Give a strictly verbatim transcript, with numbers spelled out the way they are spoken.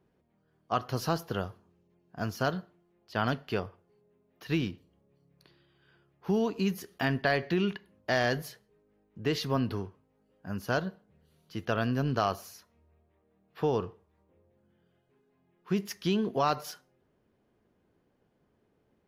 अर्थशास्त्र answer Chanakya. Three who is entitled as Deshbandhu answer Chittaranjan Das. Four which king was